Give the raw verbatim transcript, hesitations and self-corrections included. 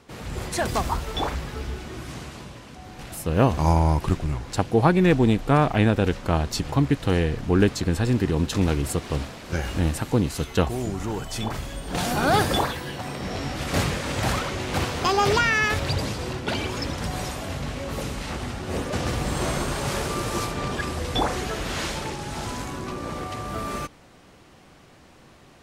어요. 아, 그랬군요. 잡고 확인해 보니까 아니나 다를까 집 컴퓨터에 몰래 찍은 사진들이 엄청나게 있었던 네. 네, 사건이 있었죠.